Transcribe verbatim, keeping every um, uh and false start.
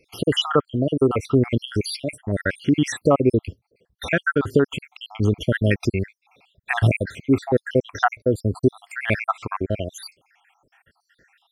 just remember my friends for sophomore. He started ten or thirteen games in twenty nineteen and had three score coaches, including three and a half for a loss.